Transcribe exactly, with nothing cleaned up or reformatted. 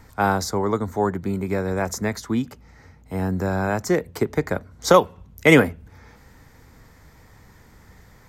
Uh, so we're looking forward to being together. That's next week. And uh, that's it, kit pickup. So anyway,